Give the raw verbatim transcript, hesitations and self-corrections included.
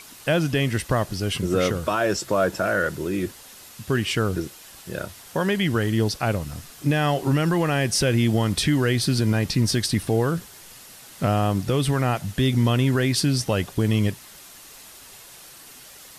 That's a dangerous proposition for sure. Bias ply tire, I believe. I'm pretty sure. Yeah. Or maybe radials. I don't know. Now, remember when I had said he won two races in nineteen sixty-four? Um, those were not big money races like winning at